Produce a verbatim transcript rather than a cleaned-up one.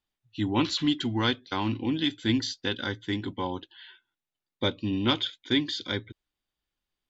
He wants me to write down only things that I think about, but not things I plan.